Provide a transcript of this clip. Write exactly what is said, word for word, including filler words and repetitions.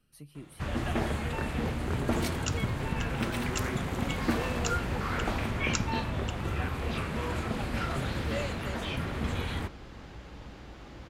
Executes.